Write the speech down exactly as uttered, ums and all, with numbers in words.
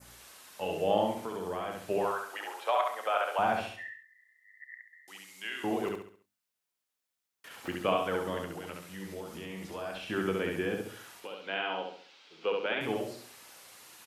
along for the ride forward. We were talking about it last year. We knew it. We thought they were going to win a few more games last year than they did, but now the Bengals